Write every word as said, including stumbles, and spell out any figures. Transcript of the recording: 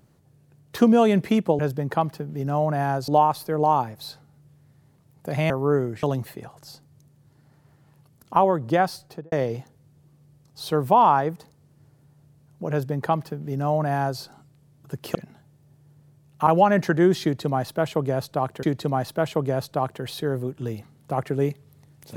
Two million people has been come to be known as lost their lives at the hand of Rouge killing fields. Our guest today survived what has been come to be known as the killing. I want to introduce you to my special guest, Doctor to my special guest, Doctor Siravut Lee. Doctor Lee.